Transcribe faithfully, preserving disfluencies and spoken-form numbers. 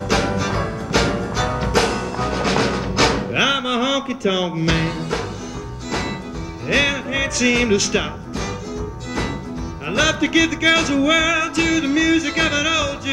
I'm a honky-tonk man, and I can't seem to stop. I love to give the girls a whirl to the music of an old